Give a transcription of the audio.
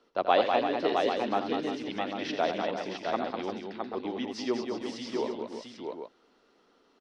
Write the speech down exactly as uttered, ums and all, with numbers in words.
Dabei handelte es sich um Marinesidimentgesteine aus dem Cambrium, Ordovicium und Silur.